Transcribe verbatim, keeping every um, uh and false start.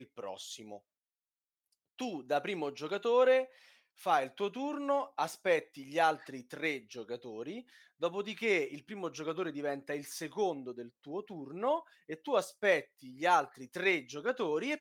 il prossimo. Tu da primo giocatore fai il tuo turno, aspetti gli altri tre giocatori, dopodiché il primo giocatore diventa il secondo del tuo turno e tu aspetti gli altri tre giocatori e